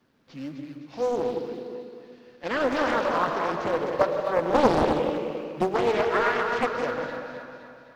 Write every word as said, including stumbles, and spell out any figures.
He's holy. And I don't know how Arthur intended, but for me, the way that I took him,